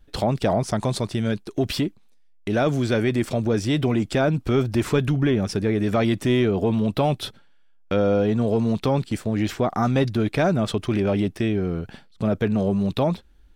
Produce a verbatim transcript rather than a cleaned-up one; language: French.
trente, quarante, cinquante centimètres au pied. Et là, vous avez des framboisiers dont les cannes peuvent des fois doubler. Hein. C'est-à-dire qu'il y a des variétés remontantes euh, et non remontantes qui font jusqu'à un mètre de canne, hein, surtout les variétés, euh, ce qu'on appelle non remontantes.